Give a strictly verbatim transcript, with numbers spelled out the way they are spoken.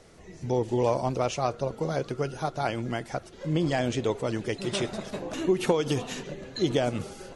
Borgula András által, akkor rájöttük, hogy hát álljunk meg, hát mindnyájan zsidók vagyunk egy kicsit. Úgyhogy igen,